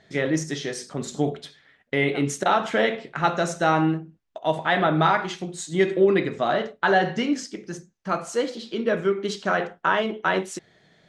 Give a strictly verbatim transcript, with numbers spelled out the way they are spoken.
realistisches Konstrukt. Äh, in Star Trek hat das dann auf einmal magisch funktioniert ohne Gewalt. Allerdings gibt es tatsächlich in der Wirklichkeit ein einziges